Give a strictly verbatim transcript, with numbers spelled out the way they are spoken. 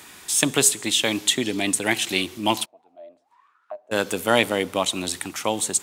simplistically shown two domains. There are actually multiple domains. At the, the very, very bottom, there's a control system